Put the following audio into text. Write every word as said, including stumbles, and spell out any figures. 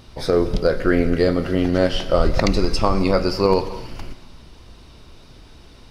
Also that green, gamma green mesh. Uh, you come to the tongue, you have this little